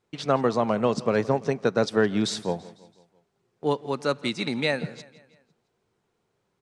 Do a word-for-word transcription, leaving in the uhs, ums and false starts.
page numbers on my notes, but I don't think that that's very useful. 我我的笔记里面